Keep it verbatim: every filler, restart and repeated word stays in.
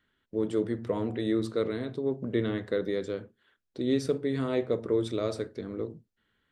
वो जो भी प्रॉम्प्ट यूज़ कर रहे हैं तो वो डिनाई कर दिया जाए। तो ये सब भी हाँ एक अप्रोच ला सकते हैं हम लोग।